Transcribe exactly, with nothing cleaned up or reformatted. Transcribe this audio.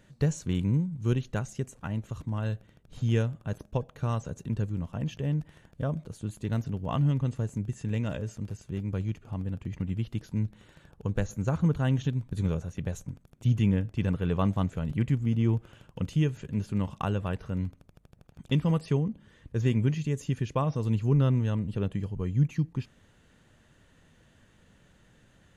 Deswegen würde ich das jetzt einfach mal hier als Podcast, als Interview noch einstellen, ja, dass du es dir ganz in Ruhe anhören kannst, weil es ein bisschen länger ist und deswegen bei YouTube haben wir natürlich nur die wichtigsten und besten Sachen mit reingeschnitten, beziehungsweise was heißt die besten? Die Dinge, die dann relevant waren für ein YouTube-Video und hier findest du noch alle weiteren Informationen. Deswegen wünsche ich dir jetzt hier viel Spaß, also nicht wundern, wir haben, ich habe natürlich auch über YouTube gesprochen.